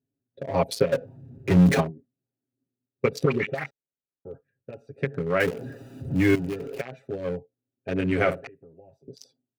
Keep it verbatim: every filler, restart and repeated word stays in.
to offset income. But still your cash flow, that's the kicker, right? You get cash flow and then you have paper losses.